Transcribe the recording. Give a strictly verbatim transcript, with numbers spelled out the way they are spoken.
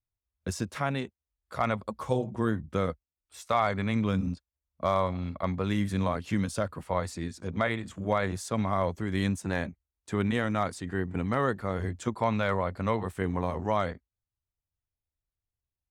a satanic kind of occult group that started in England um, and believes in like human sacrifices, had made its way somehow through the internet to a neo-Nazi group in America who took on their iconography and were like, right,